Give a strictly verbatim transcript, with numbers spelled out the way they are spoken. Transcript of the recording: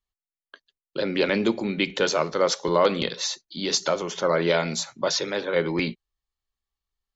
L'enviament de convictes a altres colònies i estats australians va ser més reduït.